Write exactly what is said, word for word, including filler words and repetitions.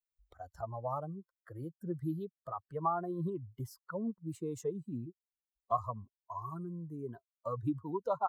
प्रथमवारं क्रेतृभिः प्राप्यमाणैः डिस्कौण्ट् विशेषैः अहम् आनन्देन अभिभूतः।